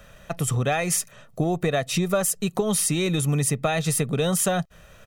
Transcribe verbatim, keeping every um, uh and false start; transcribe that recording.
rurais, cooperativas e conselhos municipais de segurança